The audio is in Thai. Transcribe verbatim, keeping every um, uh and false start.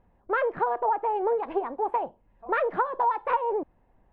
มันคือตัวจริงมึงอย่าเถียงกูสิมันคือตัวจริง